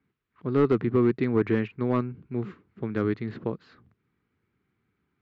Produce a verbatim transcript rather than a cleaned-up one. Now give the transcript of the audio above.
Although the people waiting were drenched, no one moved from their waiting spots.